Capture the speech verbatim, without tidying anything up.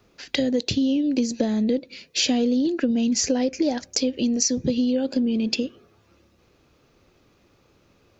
After the team disbanded, Shailene remained slightly active in the superhero community.